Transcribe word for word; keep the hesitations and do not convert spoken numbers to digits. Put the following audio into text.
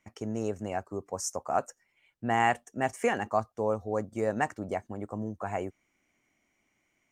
ki név nélkül posztokat, mert, mert félnek attól, hogy megtudják mondjuk a munkahelyük